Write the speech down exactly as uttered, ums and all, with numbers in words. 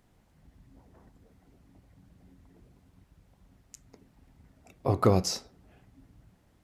Oh Gott.